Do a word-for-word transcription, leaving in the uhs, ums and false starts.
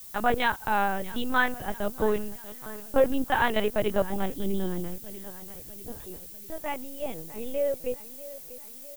banyak uh, demand ataupun permintaan daripada gabungan ini. So tadi kan, bila